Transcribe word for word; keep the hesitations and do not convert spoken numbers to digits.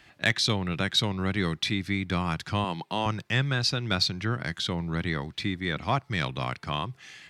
X Zone at X Zone Radio T V dot com, on M S N Messenger, X Zone Radio T V at hotmail dot com,